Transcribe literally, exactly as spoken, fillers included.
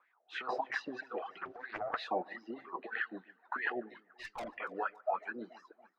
soixante-six heures de voyage sont visibles au Gachou, Guerrini, Stampeouet à Venise.